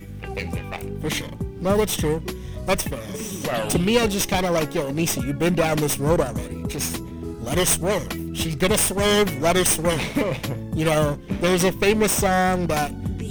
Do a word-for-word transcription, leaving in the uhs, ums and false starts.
in the fight, for sure. No, that's true. That's fair. So, to me, I'm just kind of like, yo, Nisa, you've been down this road already. Just let her swerve. She's gonna swerve, let her swerve. You know, there's a famous song that